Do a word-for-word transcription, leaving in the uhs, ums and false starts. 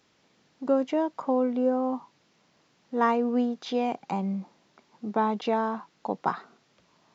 Collyer Lai Weijie and Balraj Gopal